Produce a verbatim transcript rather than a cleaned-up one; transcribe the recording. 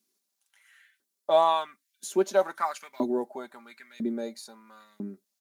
Um, switch it over to college football real quick, and we can maybe make some um,